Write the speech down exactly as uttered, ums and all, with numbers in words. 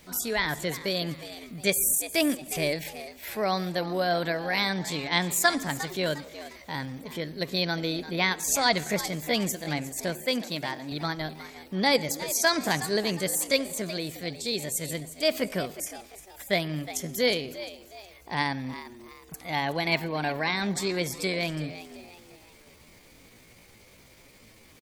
you out as being distinctive from the world around you. And sometimes if you're um, if you're looking in on the, the outside of Christian things at the moment, still thinking about them, you might not know this, but sometimes living distinctively for Jesus is a difficult thing to do. Um, uh, when everyone around you is doing